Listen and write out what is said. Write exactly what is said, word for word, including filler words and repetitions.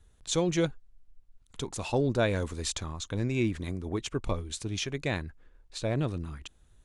Soldier took the whole day over this task, and in the evening the witch proposed that he should again stay another night.